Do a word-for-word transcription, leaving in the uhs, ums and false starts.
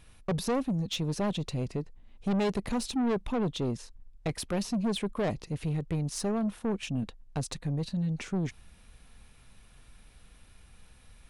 Observing that she was agitated, he made the customary apologies, expressing his regret if he had been so unfortunate as to commit an intrusion.